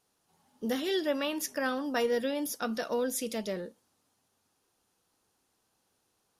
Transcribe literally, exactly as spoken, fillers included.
The hill remains crowned by the ruins of the old citadel.